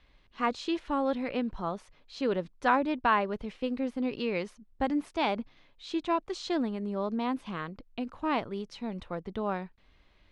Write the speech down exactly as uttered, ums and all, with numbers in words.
Had she followed her impulse, she would have darted by with her fingers in her ears, but instead, she dropped the shilling in the old man's hand, and quietly turned toward the door.